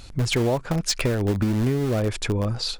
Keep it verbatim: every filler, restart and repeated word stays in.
Mister Walcott's care will be new life to us.